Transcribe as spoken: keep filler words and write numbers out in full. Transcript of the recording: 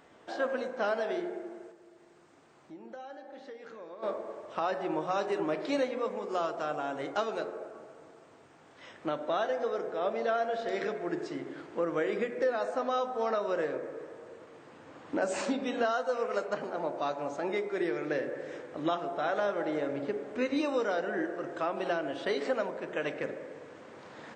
அஷ்ரஃப் அலி தானவி இந்த ஆளுக்கு ஷைഖும் ஹாஜி முஹாஜிர் மக்கி ரஹிமஹுல்லாஹ் தஆலா அலை அவங்க. நான் பாருங்க, ஒரு காமிலான ஷைഖை பிடிச்சி ஒரு வழிகிட்டு ரசமா போன ஒரு நசீபில்லாதவர்களை தான் நம்ம பார்க்கணும். சங்கைக்குரியவர்களே, அல்லாஹு தஆலாவுடைய மிகப்பெரிய ஒரு அருள், ஒரு காமிலான ஷைഖ் நமக்கு கிடைக்கிறது.